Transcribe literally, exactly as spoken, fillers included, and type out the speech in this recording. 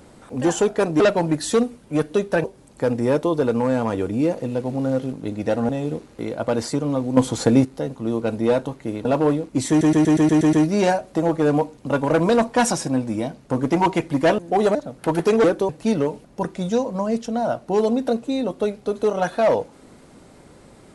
Claro. Yo soy candidato a la convicción y estoy tranquilo. Candidato de la nueva mayoría en la comuna de Río, me quitaron a negro, eh, aparecieron algunos socialistas, incluidos candidatos que el apoyo, y si hoy, hoy, hoy, hoy, hoy, hoy día tengo que recorrer menos casas en el día, porque tengo que explicar, obviamente, porque tengo que estar tranquilo, porque yo no he hecho nada, puedo dormir tranquilo, estoy, estoy, estoy relajado.